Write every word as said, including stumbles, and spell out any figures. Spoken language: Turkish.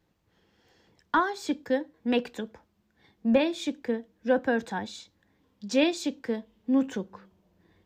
A şıkkı mektup, B şıkkı röportaj, C şıkkı nutuk,